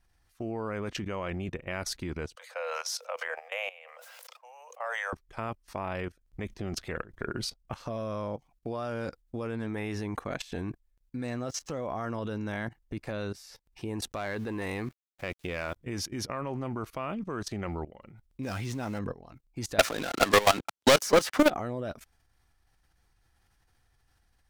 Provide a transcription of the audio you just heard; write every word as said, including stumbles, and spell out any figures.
before I let you go, I need to ask you this because of your name. Who are your top five Nicktoons characters? Oh, what what an amazing question. Man, let's throw Arnold in there because he inspired the name. Heck yeah. Is is Arnold number five or is he number one? No, he's not number one. He's definitely not number one. Let's let's put Arnold at